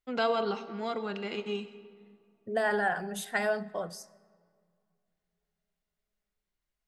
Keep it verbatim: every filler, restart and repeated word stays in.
ده ولا حمار ولا ايه؟ لا لا، مش حيوان خالص.